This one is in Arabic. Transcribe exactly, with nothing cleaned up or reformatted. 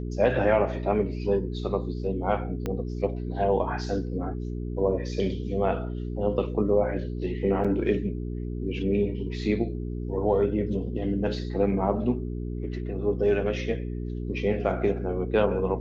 ساعتها هيعرف يتعامل ازاي ويتصرف ازاي معاهم زي ما انت اتصرفت معاه واحسنت معاه. هو يحسن، انما هيفضل كل واحد يكون عنده ابن يرميه ويسيبه، وهو يجي ابنه يعمل نفس الكلام مع ابنه، وتبقى دايرة ماشية. مش هينفع كده، احنا كده بنضرب